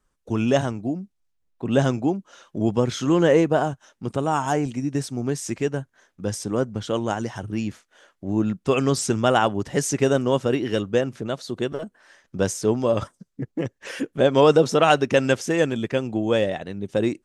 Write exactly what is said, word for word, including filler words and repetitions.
كلها نجوم، كلها نجوم. وبرشلونة ايه بقى، مطلعه عيل جديد اسمه ميسي كده، بس الواد ما شاء الله عليه حريف. وبتوع نص الملعب، وتحس كده ان هو فريق غلبان في نفسه كده. بس هم فاهم، هو ده بصراحة، ده كان نفسيا اللي كان جوايا، يعني ان فريق